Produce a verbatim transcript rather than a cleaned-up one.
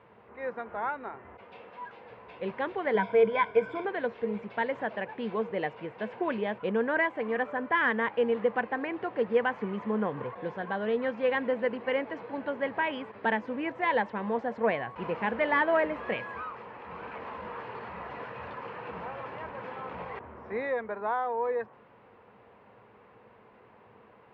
de Santa Ana. El campo de la feria es uno de los principales atractivos de las fiestas Julias en honor a Señora Santa Ana en el departamento que lleva su mismo nombre. Los salvadoreños llegan desde diferentes puntos del país para subirse a las famosas ruedas y dejar de lado el estrés. Sí, en verdad hoy es